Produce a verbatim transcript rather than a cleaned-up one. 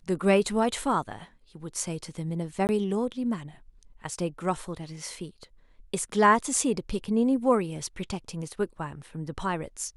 "The Great White Father," he would say to them in a very lordly manner, as they groveled at his feet, "is glad to see the Pickaninny warriors protecting his wigwam from the pirates.